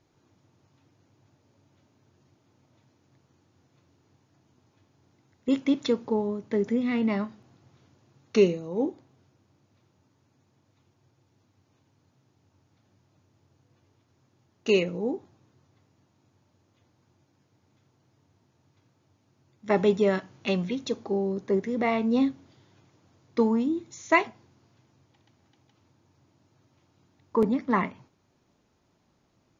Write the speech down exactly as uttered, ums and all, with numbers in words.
Viết tiếp cho cô từ thứ hai nào. Kiểu. Kiểu. Và bây giờ em viết cho cô từ thứ ba nhé. Túi xách. Cô nhắc lại.